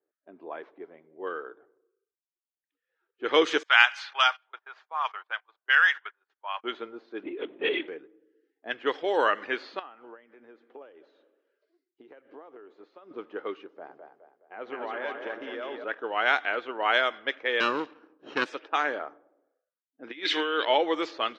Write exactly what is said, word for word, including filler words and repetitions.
and life-giving word. Jehoshaphat slept with his fathers and was buried with his fathers in the city of David. And Jehoram, his son, reigned in his place. He had brothers, the sons of Jehoshaphat, Azariah, Jehiel, Zechariah, Azariah, Mikael, Shephatiah. And these were all were the sons